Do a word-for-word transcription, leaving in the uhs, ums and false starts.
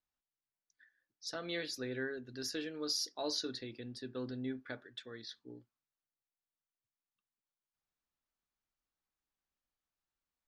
Some years later, the decision was also taken to build a new preparatory school.